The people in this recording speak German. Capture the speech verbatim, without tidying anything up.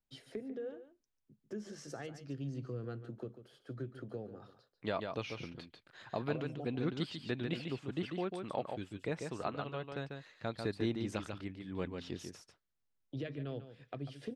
Ich finde, das ist das einzige Risiko, wenn man Too Good to, good to Go macht. Ja, ja, das, das stimmt. stimmt. Aber wenn, Aber wenn du, wenn du wirklich, wenn du nicht nur für dich holst und auch für, für Gäste oder andere Leute, kannst du ja denen die Sachen geben, die du nicht isst. Ja, genau. Aber ich finde